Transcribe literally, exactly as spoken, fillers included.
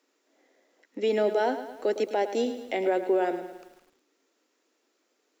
Vinoba, Gottipati and Raghuram.